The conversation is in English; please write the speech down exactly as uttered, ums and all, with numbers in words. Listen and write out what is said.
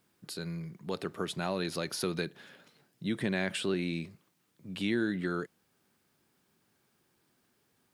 and what their personality is like, so that you can actually gear your